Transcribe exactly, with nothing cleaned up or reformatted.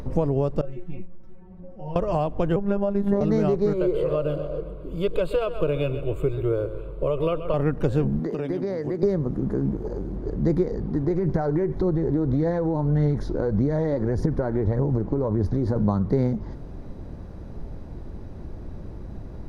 फल हुआ था और आपका जो हमले वाली साल में आप टैक्स लगा रहे हैं, ये कैसे आप करेंगे इनको फिर जो है, और अगला टारगेट कैसे करेंगे? देखिए देखिए देखिए टारगेट तो जो दिया है वो हमने एक दिया है, एग्रेसिव टारगेट है वो, बिल्कुल ऑब्वियसली सब मानते हैं।